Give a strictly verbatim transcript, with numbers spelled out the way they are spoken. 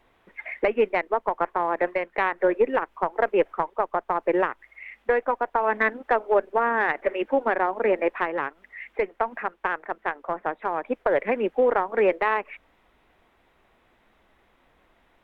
และยืนยันว่ากกต.ดำเนินการโดยยึดหลักของระเบียบของกกต.เป็นหลักโดยกกต.นั้นกังวลว่าจะมีผู้มาร้องเรียนในภายหลังจึงต้องทำตามคำสั่งคสช.ที่เปิดให้มีผู้ร้องเรียนได้